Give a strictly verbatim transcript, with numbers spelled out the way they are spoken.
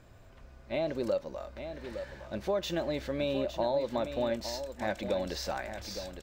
And we level up. And we level up. Unfortunately for me, Unfortunately all of my me, points of my have, to points have to go into science.